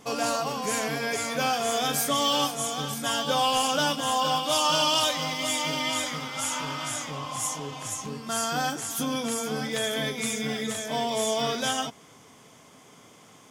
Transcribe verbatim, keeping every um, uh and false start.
غیر از تو ندارم آقایی، من توی این عالم